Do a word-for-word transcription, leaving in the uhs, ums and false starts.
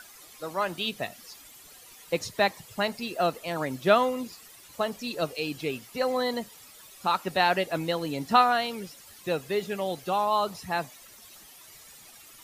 the run defense. Expect plenty of Aaron Jones, plenty of A J Dillon. Talked about it a million times. Divisional dogs have